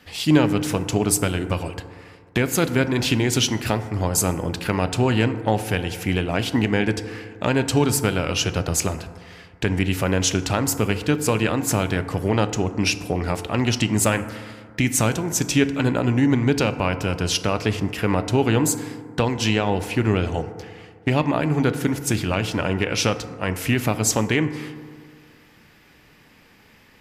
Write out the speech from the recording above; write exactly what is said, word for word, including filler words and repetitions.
China wird von Todeswelle überrollt. Derzeit werden in chinesischen Krankenhäusern und Krematorien auffällig viele Leichen gemeldet. Eine Todeswelle erschüttert das Land. Denn wie die Financial Times berichtet, soll die Anzahl der Corona-Toten sprunghaft angestiegen sein. Die Zeitung zitiert einen anonymen Mitarbeiter des staatlichen Krematoriums Dongjiao Funeral Home. Wir haben hundertfünfzig Leichen eingeäschert, ein Vielfaches von dem,